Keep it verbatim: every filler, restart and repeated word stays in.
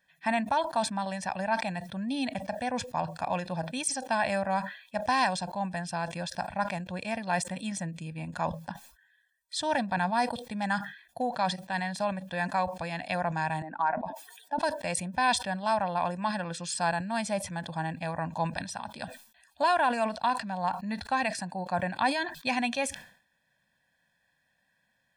Hänen palkkausmallinsa oli rakennettu niin, että peruspalkka oli tuhatviisisataa euroa ja pääosa kompensaatiosta rakentui erilaisten insentiivien kautta. Suurimpana vaikuttimena kuukausittainen solmittujen kauppojen euromääräinen arvo. Tavoitteisiin päästyen Lauralla oli mahdollisuus saada noin seitsemäntuhatta euron kompensaatio. Laura oli ollut Acmella nyt kahdeksan kuukauden ajan ja hänen kes...